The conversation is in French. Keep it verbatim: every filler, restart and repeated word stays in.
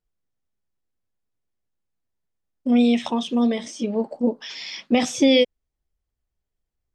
Oui, franchement, merci beaucoup. Merci.